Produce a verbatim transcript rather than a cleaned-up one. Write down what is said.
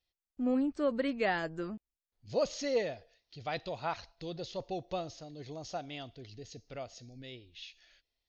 Muito obrigado. Você, que vai torrar toda a sua poupança nos lançamentos desse próximo mês.